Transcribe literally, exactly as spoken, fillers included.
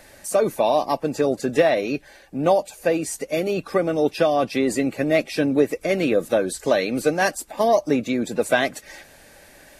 So far, up until today, not faced any criminal charges in connection with any of those claims, and that's partly due to the fact